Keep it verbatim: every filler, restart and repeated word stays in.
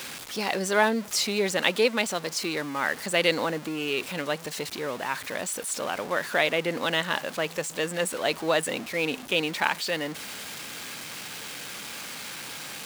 yeah, it was around two years in. I gave myself a two-year mark because I didn't want to be kind of like the fifty-year-old actress that's still out of work, right? I didn't want to have like this business that like wasn't gaining, gaining traction. And